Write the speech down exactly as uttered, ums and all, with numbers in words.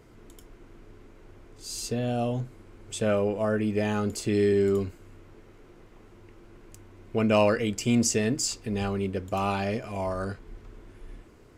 Sell. So already down to one dollar and eighteen cents, and now we need to buy our